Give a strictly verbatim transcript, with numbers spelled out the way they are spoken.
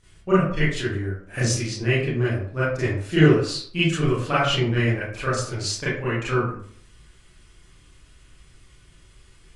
What a picture here, as these naked men leapt in, fearless, each with a flashing bayonet thrust in his thick white turban.